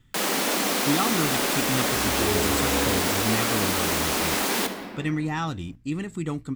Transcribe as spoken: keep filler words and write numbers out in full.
We all know that keeping up with the Joneses or cool is never a real easy, but in reality, even if we don't